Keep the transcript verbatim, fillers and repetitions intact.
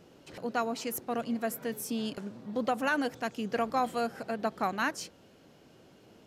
Udało się sporo inwestycji budowlanych, takich drogowych dokonać.